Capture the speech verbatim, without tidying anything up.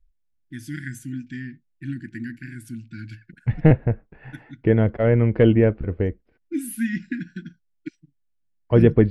eso resulte en lo que tenga que resultar. Que no acabe nunca el día perfecto. Sí. Oye, pues